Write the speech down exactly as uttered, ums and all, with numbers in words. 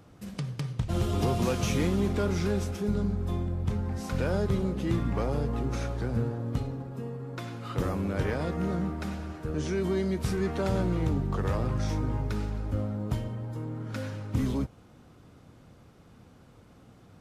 В облачении торжественном старенький батюшка, храм нарядно живыми цветами украшен.